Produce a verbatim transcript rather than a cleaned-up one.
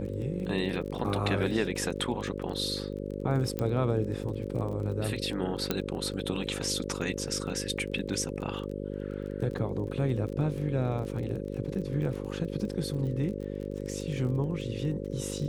Et il va prendre ton ah, cavalier avec sa tour, je pense. Ouais, mais c'est pas grave, elle est défendue par euh, la dame. Effectivement, ça dépend. Ça m'étonnerait qu'il fasse ce trade, ça serait assez stupide de sa part. D'accord, donc là, il a pas vu la... Enfin, il a, il a peut-être vu la fourchette. Peut-être que son idée, c'est que si je mange, ils viennent ici.